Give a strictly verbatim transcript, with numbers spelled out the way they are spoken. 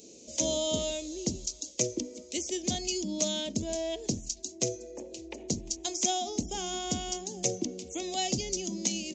for me. This is my new address. I'm so far from where you knew me